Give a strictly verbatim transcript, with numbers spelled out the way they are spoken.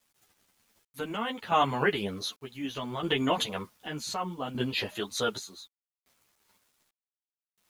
The nine-car Meridians were used on London Nottingham and some London Sheffield services.